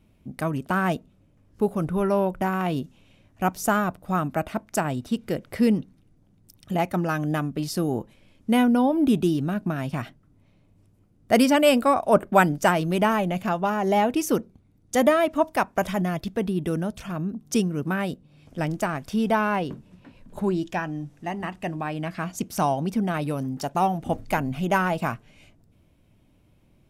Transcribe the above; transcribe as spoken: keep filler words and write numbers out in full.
เกาหลีใต้ผู้คนทั่วโลกได้รับทราบความประทับใจที่เกิดขึ้นและกำลังนำไปสู่แนวโน้มดีๆมากมายค่ะแต่ดิฉันเองก็อดหวั่นใจไม่ได้นะคะว่าแล้วที่สุดจะได้พบกับประธานาธิบดีโดนัลด์ทรัมป์จริงหรือไม่หลังจากที่ได้คุยกันและนัดกันไว้นะคะสิบสองมิถุนายนจะต้องพบกันให้ได้ค่ะ